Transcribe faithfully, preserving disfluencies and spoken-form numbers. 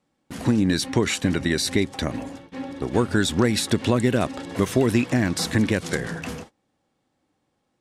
Queen is pushed into the escape tunnel. The workers race to plug it up before the ants can get there.